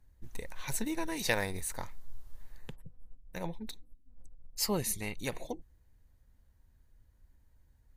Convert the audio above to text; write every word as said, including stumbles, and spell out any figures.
で、外れがないじゃないですか。だからもう本当、そうですね。いや、ほん